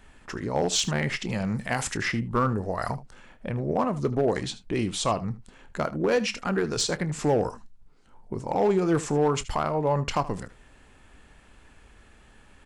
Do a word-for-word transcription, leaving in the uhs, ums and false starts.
all smashed in after she'd burned a while, and one of the boys, Dave Sodden, got wedged under the second floor, with all the other floors piled on top of it.